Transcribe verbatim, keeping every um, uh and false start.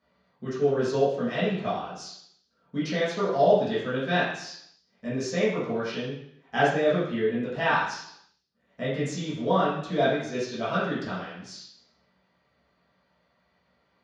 which will result from any cause, we transfer all the different events in the same proportion as they have appeared in the past, and conceive one to have existed a hundred times,